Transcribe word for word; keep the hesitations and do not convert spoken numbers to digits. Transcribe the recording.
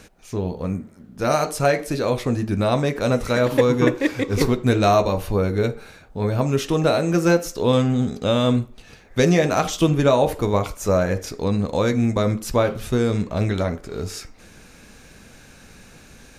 So, und da zeigt sich auch schon die Dynamik einer Dreierfolge. Es wird eine Laberfolge. Und wir haben eine Stunde angesetzt und ähm, wenn ihr in acht Stunden wieder aufgewacht seid und Eugen beim zweiten Film angelangt ist,